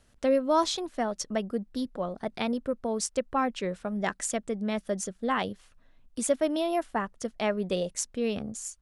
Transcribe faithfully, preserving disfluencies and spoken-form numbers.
The revulsion felt by good people at any proposed departure from the accepted methods of life is a familiar fact of everyday experience.